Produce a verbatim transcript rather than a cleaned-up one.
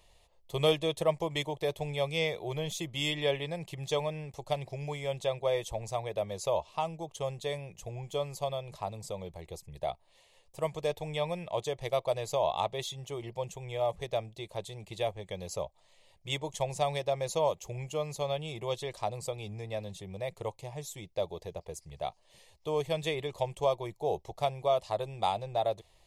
도널드 트럼프 미국 대통령이 오는 십이일 열리는 김정은 북한 국무위원장과의 정상회담에서 한국 전쟁 종전선언 가능성을 밝혔습니다. 트럼프 대통령은 어제 백악관에서 아베 신조 일본 총리와 회담 뒤 가진 기자회견에서 미북 정상회담에서 종전선언이 이루어질 가능성이 있느냐는 질문에 그렇게 할 수 있다고 대답했습니다. 또 현재 이를 검토하고 있고 북한과 다른 많은 나라들